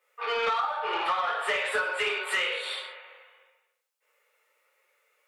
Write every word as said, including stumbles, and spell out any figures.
neunhundertsechsundsiebzig